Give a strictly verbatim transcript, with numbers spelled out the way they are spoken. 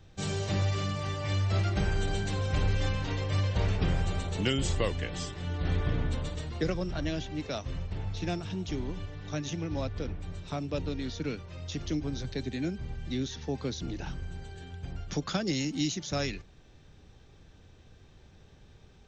News Focus. 여러분 안녕하십니까? 지난 한 주 관심을 모았던 한반도 뉴스를 집중 분석해드리는 뉴스 포커스입니다. 북한이 이십사 일